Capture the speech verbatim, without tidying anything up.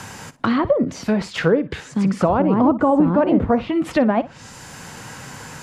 I haven't. First trip. It's exciting. Oh, God, we've got impressions to make.